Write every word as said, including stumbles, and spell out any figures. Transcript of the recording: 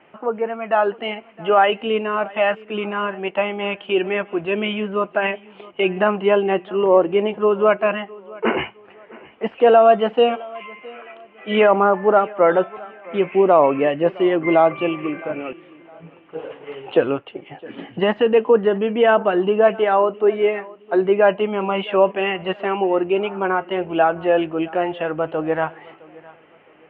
वगैरह में डालते हैं, जो आई क्लीनर, फेस क्लीनर, मिठाई में, खीर में, पूजे में यूज़ होता है। एकदम real natural organic rose water है। इसके अलावा जैसे ये हमारा पूरा प्रोडक्ट ये पूरा हो गया, जैसे ये गुलाब जल गुलकंद, चलो ठीक है। जैसे देखो जब भी आप हल्दीघाटी आओ तो ये हल्दीघाटी में हमारी शॉप है, जैसे हम ऑर्गेनिक बनाते हैं गुलाब जल, गुलकंद, शरबत वगैरह।